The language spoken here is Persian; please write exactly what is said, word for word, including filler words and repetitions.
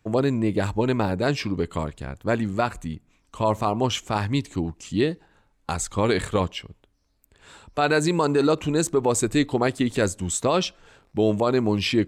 عنوان نگهبان معدن شروع به کار کرد، ولی وقتی کارفرماش فهمید که او کیه از کار اخراج شد. بعد از این ماندلا تونست به واسطه کمک یکی از دوستاش به عنوان منشی